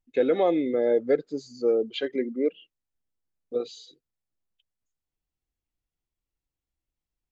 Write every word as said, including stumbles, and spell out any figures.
اتكلموا عن فيرتز بشكل كبير. بس